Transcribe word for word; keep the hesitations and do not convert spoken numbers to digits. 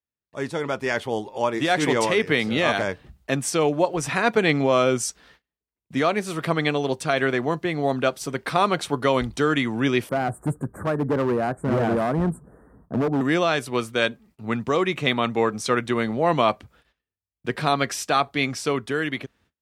Are you talking about the actual audio? The actual taping, audience? yeah. Okay. And so what was happening was the audiences were coming in a little tighter. They weren't being warmed up, so the comics were going dirty really fast just to try to get a reaction yeah. out of the audience. And what we realized was that when Brody came on board and started doing warm-up, the comics stopped being so dirty because